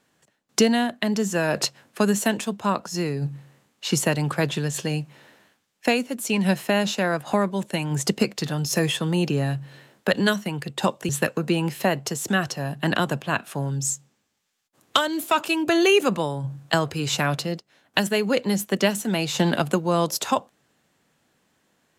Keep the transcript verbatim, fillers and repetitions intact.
"Dinner and dessert for the Central Park Zoo," she said incredulously. Faith had seen her fair share of horrible things depicted on social media, but nothing could top these that were being fed to Smatter and other platforms. "Unfucking believable!" L P shouted as they witnessed the decimation of the world's top